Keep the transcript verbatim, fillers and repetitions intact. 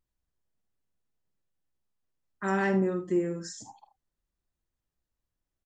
Ai, meu Deus.